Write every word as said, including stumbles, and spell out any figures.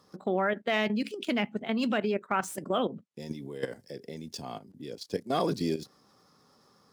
core, then you can connect with anybody across the globe. Anywhere at any time. Yes, technology is